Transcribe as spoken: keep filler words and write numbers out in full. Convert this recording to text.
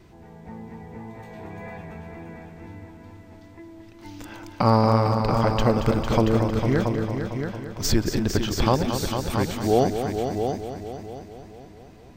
Uh, if I turn a bit of color over here, we'll see the individual panels for each wall.